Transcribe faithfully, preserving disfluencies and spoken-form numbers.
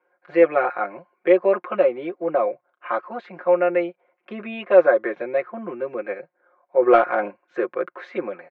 जेब्ला आं बेगर फोनायनि उनाव हाखौ सिंखावनानै गिबि गाजा बेरजेननायखौ नुनो मोनो, अब्ला आं जोबोद खुसि मोनो।